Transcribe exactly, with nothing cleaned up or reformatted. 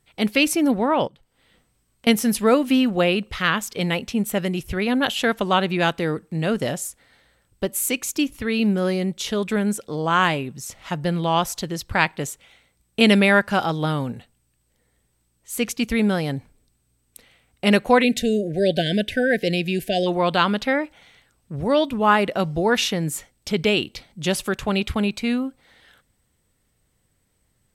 and facing the world. And since Roe v. Wade passed in nineteen seventy-three, I'm not sure if a lot of you out there know this, but sixty-three million children's lives have been lost to this practice in America alone. sixty-three million. And according to Worldometer, if any of you follow Worldometer, worldwide abortions to date, just for twenty twenty-two,